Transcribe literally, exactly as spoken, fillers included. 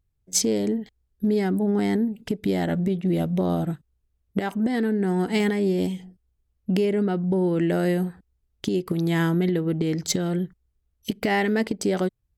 acel mia abungwen ki pyerabic wi aboro dok bene onongo en aye gedo mabor loyo ki kunyao me lobo del col i kare ma kityeko